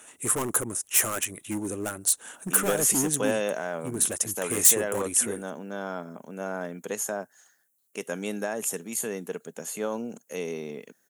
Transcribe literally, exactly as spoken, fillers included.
If one cometh charging at you with a lance and crieth he is weak, you must let him pierce your body through. Una, una, una empresa que también da el servicio de interpretación eh,